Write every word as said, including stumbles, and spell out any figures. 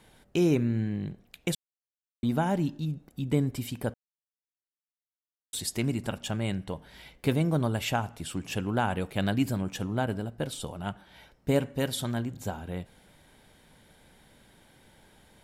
e, e i vari identificatori, sistemi di tracciamento che vengono lasciati sul cellulare o che analizzano il cellulare della persona per personalizzare